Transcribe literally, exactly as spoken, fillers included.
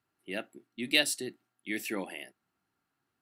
Yep, you guessed it, your throw hand.